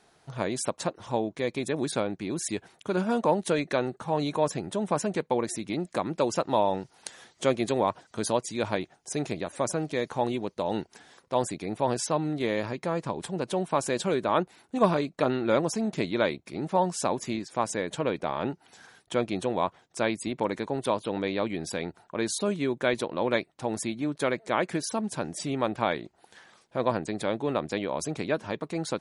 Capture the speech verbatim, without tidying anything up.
喺十七號嘅記者會上表示，佢對香港最近抗議過程中發生嘅暴力事件感到失望。張建宗話，佢所指嘅係星期日發生嘅抗議活動，當時警方喺深夜喺街頭衝突中發射催淚彈，呢個係近兩個星期以嚟警方首次發射催淚彈。張建宗話，制止暴力嘅工作仲未有完成，我哋需要繼續努力，同時要着力解決深層次問題。香港行政長官林鄭月娥星期一喺北京述